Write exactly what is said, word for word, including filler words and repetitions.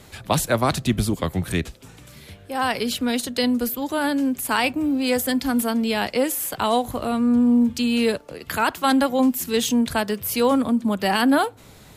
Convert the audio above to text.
Was erwartet die Besucher konkret? Ja, ich möchte den Besuchern zeigen, wie es in Tansania ist, auch ähm, die Gratwanderung zwischen Tradition und Moderne.